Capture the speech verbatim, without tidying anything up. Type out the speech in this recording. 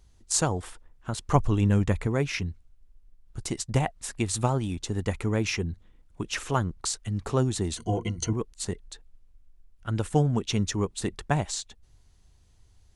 itself has properly no decoration, but its depth gives value to the decoration which flanks, encloses, or interrupts it, and the form which interrupts it best